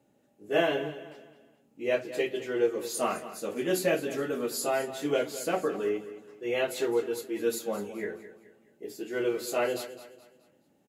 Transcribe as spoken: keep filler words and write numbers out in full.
then you have to take the derivative of sine. So if we just had the derivative of sine two x separately, the answer would just be this one here. It's the derivative of sine is